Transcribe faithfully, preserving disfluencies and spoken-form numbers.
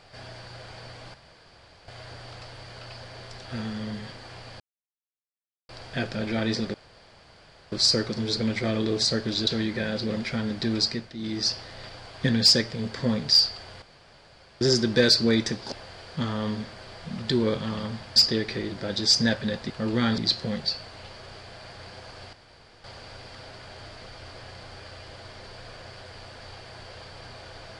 Um, after I draw these little circles, I'm just going to draw the little circles just to show you guys what I'm trying to do is get these intersecting points. This is the best way to um, do a um, staircase, by just snapping at the around these points.